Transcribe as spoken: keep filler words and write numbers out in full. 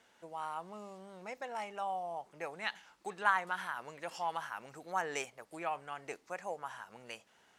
ว้ามึงไม่เป็นไรหรอกเดี๋ยวเนี่ยกูไลน์มาหามึงจะคอมาหามึงทุกวันเลยเดี๋ยวกูยอมนอนดึกเพื่อโทรมาหามึงเลย